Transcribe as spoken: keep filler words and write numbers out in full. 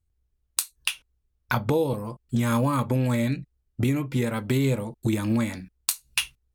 aboro nyawang abongwen bino pyera abiro wi angwen.